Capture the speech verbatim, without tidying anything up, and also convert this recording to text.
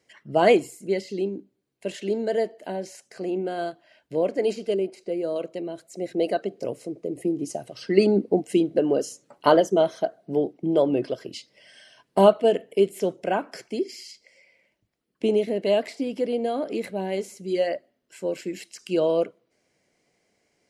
weiss, wie schlimm verschlimmert als Klima geworden ist in den letzten Jahren, dann macht es mich mega betroffen und dann finde ich es einfach schlimm und finde, man muss alles machen, was noch möglich ist. Aber jetzt so praktisch bin ich eine Bergsteigerin an. Ich weiss, wie vor fünfzig Jahren